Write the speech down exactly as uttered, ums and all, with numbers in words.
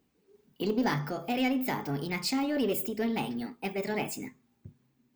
Il bivacco è realizzato in acciaio rivestito in legno e vetroresina.